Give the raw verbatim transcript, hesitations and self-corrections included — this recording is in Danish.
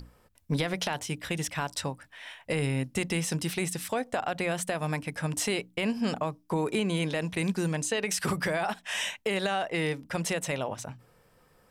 Jeg vil klar til kritisk hard talk. Det er det, som de fleste frygter, og det er også der, hvor man kan komme til enten at gå ind i en eller anden blindgyde, man selv ikke skulle gøre, eller øh, komme til at tale over sig.